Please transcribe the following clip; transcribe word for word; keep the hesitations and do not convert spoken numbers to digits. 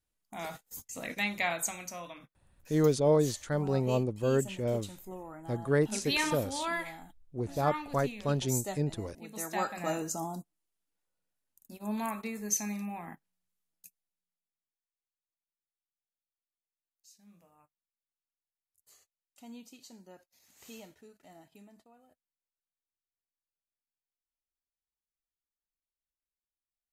Uh, it's like, thank God someone told him. He was always trembling on the verge of a great success without quite plunging into it. With their work clothes on. You will not do this anymore. Simba. Can you teach them to pee and poop in a human toilet?